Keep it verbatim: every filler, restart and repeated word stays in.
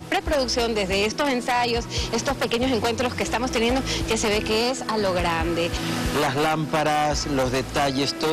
Preproducción desde estos ensayos, estos pequeños encuentros que estamos teniendo, que se ve que es a lo grande. Las lámparas, los detalles, todo.